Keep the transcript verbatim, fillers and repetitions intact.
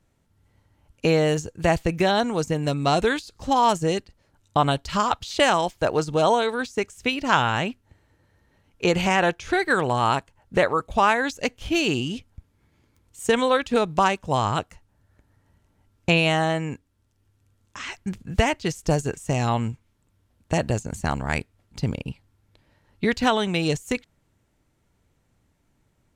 is that the gun was in the mother's closet on a top shelf that was well over six feet high. It had a trigger lock that requires a key, similar to a bike lock. And that just doesn't sound, that doesn't sound right to me. You're telling me a six